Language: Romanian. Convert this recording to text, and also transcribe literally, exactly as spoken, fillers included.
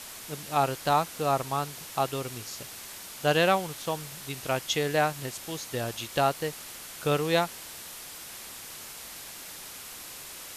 îmi arăta că Armand adormise. Dar era un somn dintre acelea nespus de agitate, căruia